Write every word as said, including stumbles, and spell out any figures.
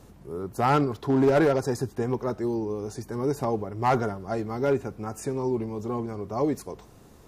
ძალიან რთული არის რაღაცა ისეთ დემოკრატიულ სისტემაზე საუბარი, მაგრამ აი მაგალითად ნაციონალური მოძრაობიდან რომ დავიწყოთ,